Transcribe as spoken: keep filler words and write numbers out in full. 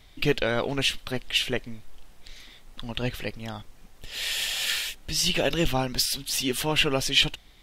Kit, äh, ohne Dreckflecken. Ohne Dreckflecken, ja. Besiege einen Rivalen bis zum Ziel. Forscher, lass die Schott